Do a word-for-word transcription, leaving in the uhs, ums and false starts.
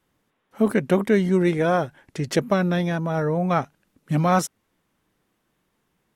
ဟုတ်ကဲ့ဒေါက်တာယူရီကဒီဂျပန်နိုင်ငံမှာတော့ကမြန်မာ